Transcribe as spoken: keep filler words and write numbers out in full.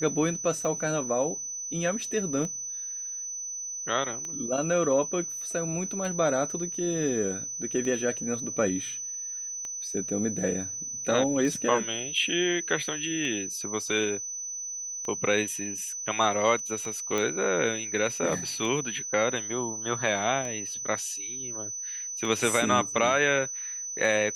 acabou indo passar o carnaval em Amsterdã, Caramba. lá na Europa, que saiu muito mais barato do que, do que viajar aqui dentro do país, pra você ter uma ideia. É, Então, é isso que é. principalmente questão de se você for pra esses camarotes, essas coisas, o ingresso é absurdo de cara, é mil, mil reais pra cima. Se você vai numa Sim, sim. praia, é,